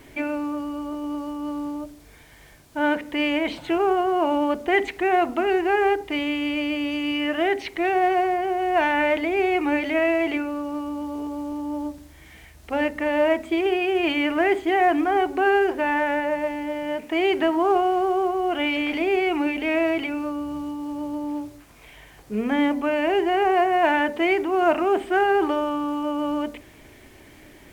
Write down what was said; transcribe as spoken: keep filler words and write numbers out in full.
Ах ти щоточка богатырочка, алим-ля-лю, покатилась на богатый двор, алим-ля-лю, на богатый двор у солодки.